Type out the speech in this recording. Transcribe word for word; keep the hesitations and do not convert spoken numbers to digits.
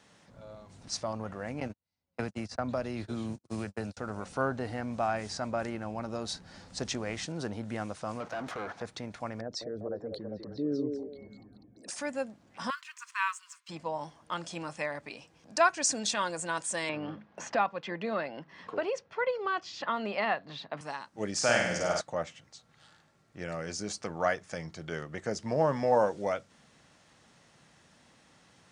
um, his phone would ring, and it would be somebody who, who had been sort of referred to him by somebody, you know, one of those situations, and he'd be on the phone with them for fifteen, twenty minutes. Here's what I think you need to do. For the hundreds of thousands of people on chemotherapy, Doctor Soon-Shiong is not saying, stop what you're doing, cool. but he's pretty much on the edge of that. What he's saying is ask questions. You know, is this the right thing to do? Because more and more what